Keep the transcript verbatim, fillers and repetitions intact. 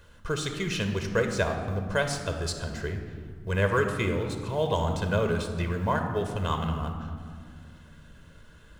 Persecution which breaks out from the press of this country, whenever it feels called on to notice the remarkable phenomenon